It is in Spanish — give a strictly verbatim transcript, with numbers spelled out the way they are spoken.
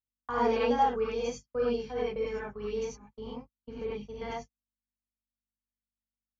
Adelaida Argüelles fue hija de Pedro Argüelles Martín y Felicitas